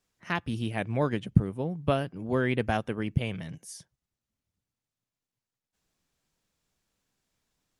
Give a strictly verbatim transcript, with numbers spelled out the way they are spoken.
Happy he had mortgage approval, but worried about the repayments.